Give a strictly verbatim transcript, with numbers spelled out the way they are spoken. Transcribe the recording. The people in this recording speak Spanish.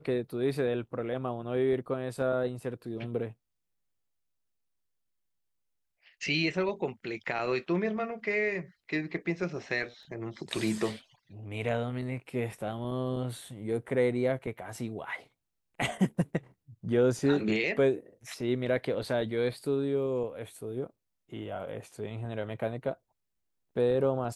que tú dices del problema, uno vivir con esa incertidumbre. Sí, es algo complicado. ¿Y tú, mi hermano, qué, qué, qué piensas hacer en un futurito? Mira, Dominic, que estamos, yo creería que casi igual. Yo sí, ¿También? pues sí, mira que, o sea, yo estudio, estudio y ah, estudio ingeniería mecánica, pero más